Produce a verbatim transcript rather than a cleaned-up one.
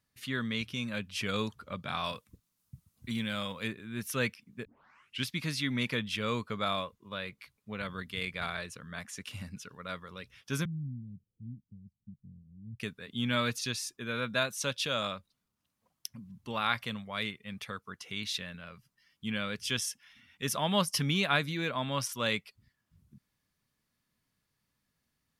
if you're making a joke about, you know, it, it's like just because you make a joke about like whatever gay guys or Mexicans or whatever, like doesn't mean look at that. You know, it's just that, that's such a black and white interpretation of, you know, it's just, it's almost, to me, I view it almost like